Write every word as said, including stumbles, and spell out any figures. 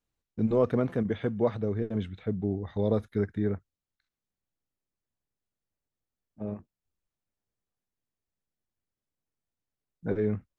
ان هو كمان كان بيحب واحده وهي مش بتحبه، وحوارات كده كتيره. اه. ايوه.